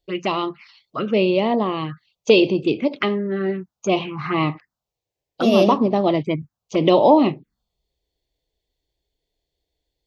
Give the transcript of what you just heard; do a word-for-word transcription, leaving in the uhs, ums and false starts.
Lựa chọn, bởi vì á là chị thì chị thích ăn, a, chè hạt, ở ngoài Bắc Chè người ta gọi là chè chè đỗ à.